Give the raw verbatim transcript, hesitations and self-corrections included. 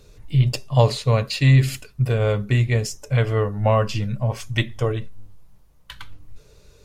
It also achieved the biggest ever margin of victory.